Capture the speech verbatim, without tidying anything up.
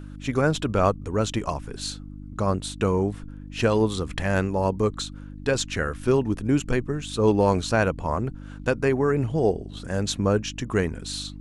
She glanced about the rusty office. Gaunt stove, shelves of tan law books, desk chair filled with newspapers so long sat upon that they were in holes and smudged to grayness.